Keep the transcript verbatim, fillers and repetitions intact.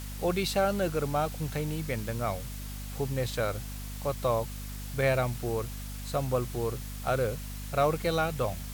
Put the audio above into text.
ओडिशा नोगोरमा खुंथायनि बेन्दोंआव भुबनेश्वर, कटक, बेरहामपुर, सम्बलपुर आरो राउरकेला दं।